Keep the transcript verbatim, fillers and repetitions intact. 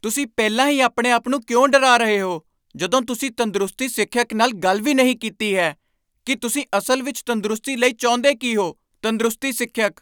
ਤੁਸੀਂ ਪਹਿਲਾਂ ਹੀ ਆਪਣੇ ਆਪ ਨੂੰ ਕਿਉਂ ਡਰਾ ਰਹੇ ਹੋ ਜਦੋਂ ਤੁਸੀਂ ਤੰਦਰੁਸਤੀ ਸਿੱਖਿਅਕ ਨਾਲ ਗੱਲ ਵੀ ਨਹੀਂ ਕੀਤੀ ਹੈ? ਕੀ ਤੁਸੀਂ ਅਸਲ ਵਿੱਚ ਤੰਦਰੁਸਤੀ ਲਈ ਚਾਹੁੰਦੇ ਕੀ ਹੋ? ਤੰਦਰੁਸਤੀ ਸਿੱਖਿਅਕ